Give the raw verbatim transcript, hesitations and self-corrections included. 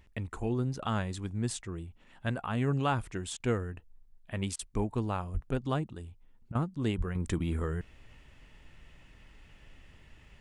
and Colin's eyes with mystery and iron laughter stirred, and he spoke aloud but lightly, not laboring to be heard.